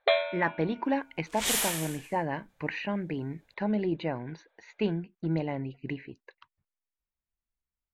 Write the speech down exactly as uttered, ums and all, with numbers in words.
La película está protagonizada por Sean Bean, Tommy Lee Jones, Sting y Melanie Griffith.